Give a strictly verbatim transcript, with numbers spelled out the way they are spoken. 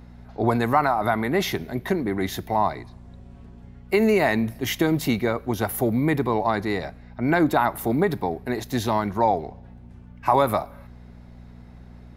or when they ran out of ammunition and couldn't be resupplied. In the end, the Sturmtiger was a formidable idea, and no doubt formidable in its designed role. However,